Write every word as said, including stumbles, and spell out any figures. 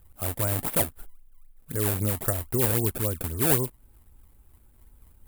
I glanced up. There was no trap door which led to the roof.